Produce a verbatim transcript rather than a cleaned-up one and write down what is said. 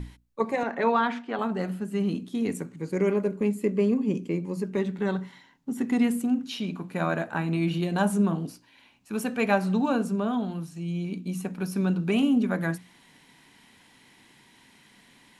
Porque ela eu acho que ela deve fazer reiki, essa professora, ou ela deve conhecer bem o reiki. Aí você pede para ela, você queria sentir qualquer hora a energia nas mãos. Se você pegar as duas mãos e ir se aproximando bem devagar